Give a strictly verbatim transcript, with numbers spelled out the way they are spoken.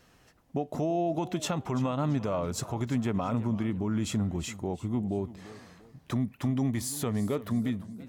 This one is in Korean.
뭐 그것도 참 볼만합니다. 그래서 거기도 이제 많은 분들이 몰리시는 곳이고 그리고 뭐 둥, 둥둥 빗섬인가 둥비